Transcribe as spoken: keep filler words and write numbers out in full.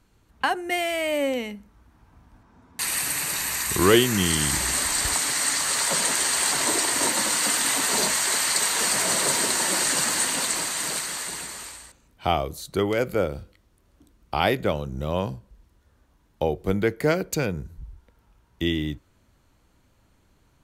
雨 rainy How's the weather? I don't know. Open the curtain. Eat